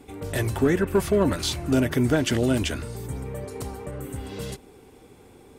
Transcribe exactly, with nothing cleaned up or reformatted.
and greater performance than a conventional engine.